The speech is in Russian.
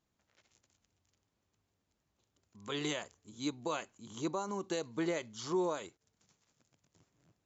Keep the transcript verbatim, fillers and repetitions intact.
блядь ебать ебанутая блядь джой